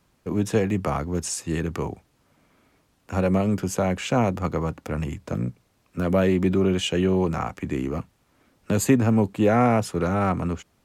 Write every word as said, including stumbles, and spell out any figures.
udtalt i Bhagavats sjette bog. Haramang tu sakshat bhagavat pranitam, navai vidurashayo napideva, nasidhamukya sura manush.